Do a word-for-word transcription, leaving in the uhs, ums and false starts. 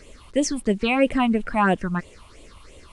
This was the very kind of crowd for my